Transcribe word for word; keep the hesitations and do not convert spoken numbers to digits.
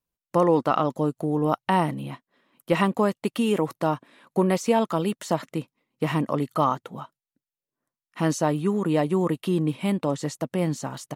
Polulta alkoi kuulua ääniä, ja hän koetti kiiruhtaa, kunnes jalka lipsahti ja hän oli kaatua. Hän sai juuri ja juuri kiinni hentoisesta pensaasta,